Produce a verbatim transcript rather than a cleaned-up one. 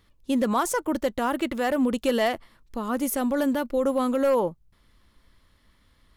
இந்த மாசம் கொடுத்த டார்கெட் வேற முடிக்கல, பாதி சம்பளம் தான் போடுவாங்களோ?